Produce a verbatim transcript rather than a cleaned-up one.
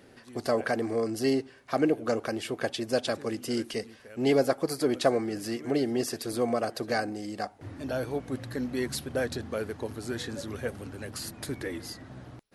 gutahukana impunzi hamwe no kugarukana ishuka ciza ca politike. Nibaza ko tuzobica mu mizi muri iyi minsi tuzomara tuganira. And I hope it can be expedited by the conversations we'll have in the next two days.